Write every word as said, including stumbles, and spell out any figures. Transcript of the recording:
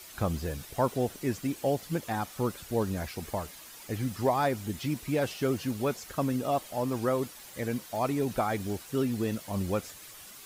comes in. Parkwolf is the ultimate app for exploring national parks. As you drive, the G P S shows you what's coming up on the road, and an audio guide will fill you in on what's